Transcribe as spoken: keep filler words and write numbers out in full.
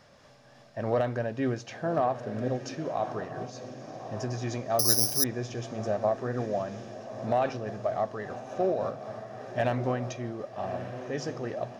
And what I'm going to do is turn off the middle two operators. And since it's using algorithm three, this just means I have operator one modulated by operator four. And I'm going to um, basically up